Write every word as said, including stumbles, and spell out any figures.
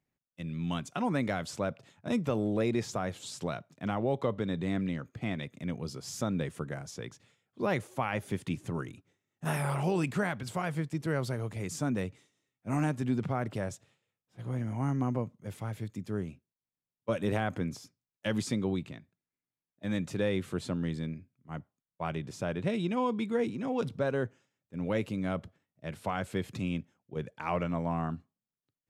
in months. I don't think I've slept. I think the latest I've slept, and I woke up in a damn near panic, and it was a Sunday, for God's sakes. It was like five fifty-three. And I thought, holy crap, it's five fifty-three. I was like, okay, it's Sunday. I don't have to do the podcast. It's like, wait a minute, why am I up at five fifty-three? But it happens every single weekend. And then today, for some reason, my body decided, hey, you know what would be great? You know what's better than waking up at five fifteen without an alarm?